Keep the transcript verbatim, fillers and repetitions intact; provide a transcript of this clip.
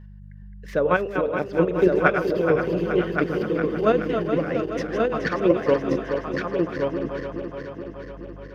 So I that's when we think about spirituality, because the words are right are coming from, are coming from